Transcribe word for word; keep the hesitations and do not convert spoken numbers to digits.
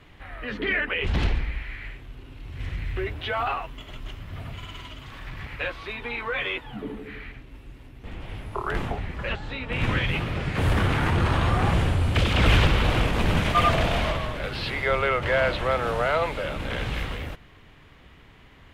You scared me! Big job! S C V ready! Rifle. S C V ready! I see your little guys running around down there, Jimmy.